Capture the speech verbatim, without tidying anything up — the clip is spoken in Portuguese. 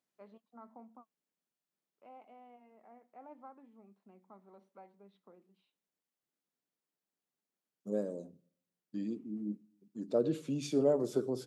A gente não acompanha. É, é, é levado junto, né, com a velocidade das coisas. É. E, e, e tá difícil, né? Você conseguir